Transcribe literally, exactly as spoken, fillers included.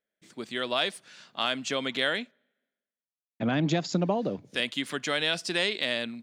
with your life. I'm Joe McGarry. And I'm Jeff Sinibaldo. Thank you for joining us today, and